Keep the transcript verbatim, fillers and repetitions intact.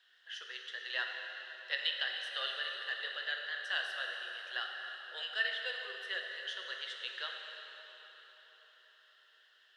शुभेच्छा दिल्या. त्यांनी काही स्टॉलवरील खाद्यपदार्थांचा आस्वादही घेतला. ओंकारेश्वर ग्रुपचे अध्यक्ष मनीष निकम